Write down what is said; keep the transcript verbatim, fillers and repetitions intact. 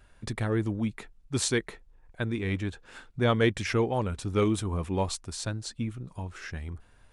to carry the weak, the sick, and the aged. They are made to show honor to those who have lost the sense even of shame.